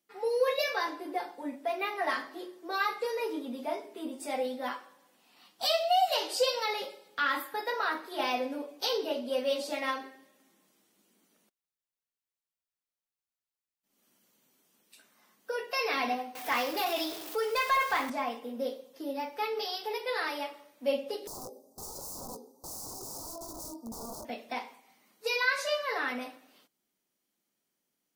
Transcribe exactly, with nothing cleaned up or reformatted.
മൂല്യവർദ്ധിത ഉൽപ്പന്നങ്ങളാക്കി മാറ്റുന്ന രീതികൾ തിരിച്ചറിയുക എന്നീ ലക്ഷ്യങ്ങളെ ആസ്പദമാക്കിയായിരുന്നു എന്റെ ഗവേഷണം. കുട്ടനാട് കൈനഗരി പുന്നമറ പഞ്ചായത്തിന്റെ കിഴക്കൻ മേഖലകളായ വെട്ടിപ്പെട്ട ജലാശയങ്ങളാണ്